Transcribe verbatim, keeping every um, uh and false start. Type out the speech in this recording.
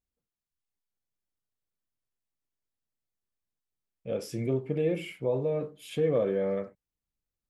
Ya single player valla şey var ya.